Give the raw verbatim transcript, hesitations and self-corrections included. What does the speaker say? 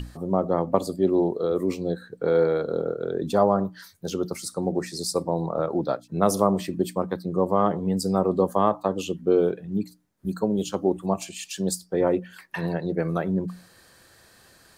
wymaga bardzo wielu różnych działań, żeby to wszystko mogło się ze sobą udać. Nazwa musi być marketingowa, międzynarodowa, tak żeby nikt, nikomu nie trzeba było tłumaczyć, czym jest Pay, nie wiem, na innym